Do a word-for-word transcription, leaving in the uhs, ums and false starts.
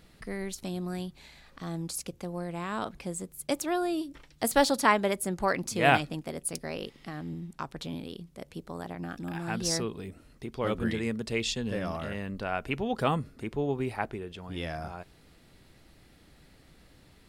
family, um, just get the word out because it's it's really a special time, but it's important too. Yeah. And I think that it's a great um, opportunity that people that are not normally Absolutely. here. People are Agreed. open to the invitation, and, they are. and uh, people will come. People will be happy to join. Yeah. Uh,